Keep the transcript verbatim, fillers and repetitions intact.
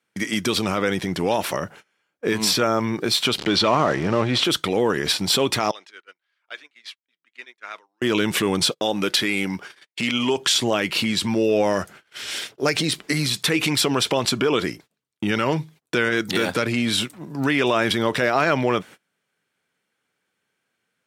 he doesn't have anything to offer. It's mm. um, it's just bizarre. You know, he's just glorious and so talented. And I think he's beginning to have a real influence on the team. He looks like he's more, like he's he's taking some responsibility, you know, the, yeah. the, that he's realizing, okay, I am one of